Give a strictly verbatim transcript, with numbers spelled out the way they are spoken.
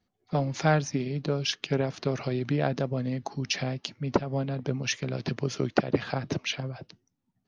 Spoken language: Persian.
و اون فرضیه‌ای داشت که رفتارهای بی‌ادبانه کوچک میتواند به مشکلات بزرگتری ختم شود.